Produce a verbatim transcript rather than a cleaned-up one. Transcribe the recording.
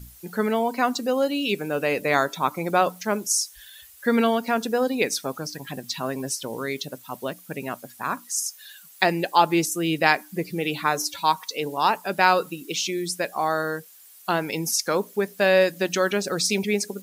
criminal accountability, even though they, they are talking about Trump's criminal accountability. It's focused on kind of telling the story to the public, putting out the facts. And obviously that the committee has talked a lot about the issues that are um, in scope with the, the Georgia, or seem to be in scope with